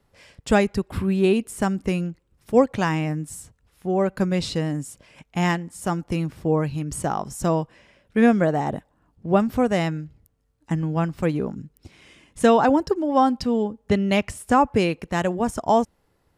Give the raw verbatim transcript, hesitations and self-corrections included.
try to create something for clients, for commissions, and something for himself. So remember that, one for them and one for you. So I want to move on to the next topic that was also